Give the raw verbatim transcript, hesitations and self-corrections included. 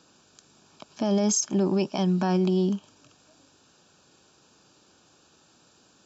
Felice, Ludwig and Bailee.